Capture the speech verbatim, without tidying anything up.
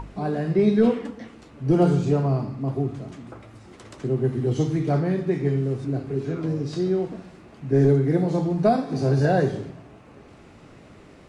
al anhelo de una sociedad más, más justa. Creo que filosóficamente, que los, la expresión de deseo de lo que queremos apuntar es a veces a eso.